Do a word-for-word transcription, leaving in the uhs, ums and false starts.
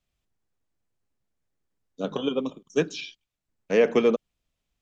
ده كل ده ما خلصتش. هي كل ده